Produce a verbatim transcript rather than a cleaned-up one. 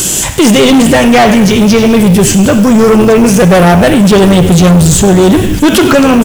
Biz de elimizden geldiğince inceleme videosunda bu yorumlarımızla beraber inceleme yapacağımızı söyleyelim. YouTube kanalımız